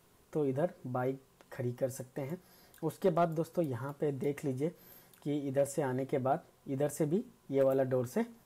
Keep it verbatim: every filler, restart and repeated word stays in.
तो इधर बाइक खड़ी कर सकते हैं। उसके बाद दोस्तों यहाँ पे देख लीजिए कि इधर से आने के बाद इधर से भी ये वाला डोर से